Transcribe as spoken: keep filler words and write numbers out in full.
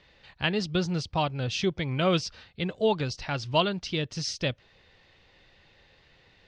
And his business partner, Shuping Nose, in August has volunteered to step